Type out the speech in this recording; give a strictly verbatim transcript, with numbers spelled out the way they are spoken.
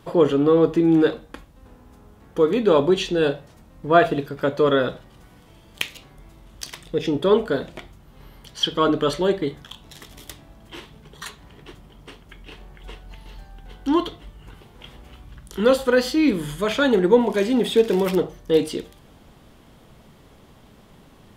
Похоже, но вот именно по виду обычная вафелька, которая очень тонкая, с шоколадной прослойкой. Вот у нас в России, в Ашане, в любом магазине все это можно найти.